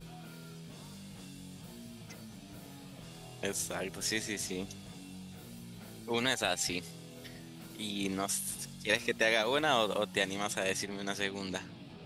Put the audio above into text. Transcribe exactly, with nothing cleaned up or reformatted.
Exacto, sí, sí, sí. Una es así. Y no, s- ¿quieres que te haga una o, o te animas a decirme una segunda?